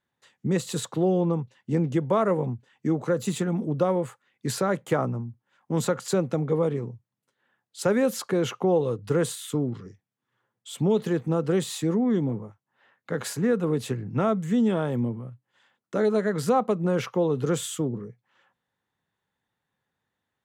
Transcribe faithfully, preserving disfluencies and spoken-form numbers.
вместе с клоуном Янгибаровым и укротителем удавов Исаакяном. Он с акцентом говорил: «Советская школа дрессуры смотрит на дрессируемого как следователь на обвиняемого, тогда как западная школа дрессуры